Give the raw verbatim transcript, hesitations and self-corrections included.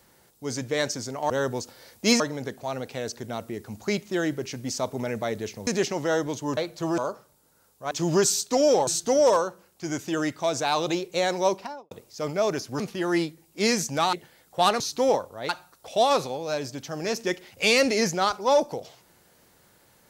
was advances in variables. These argument that quantum mechanics could not be a complete theory, but should be supplemented by additional additional variables were right, to restore, right, to restore, restore to the theory causality and locality. So notice, theory is not quantum restore, right? Not causal, that is deterministic, and is not local.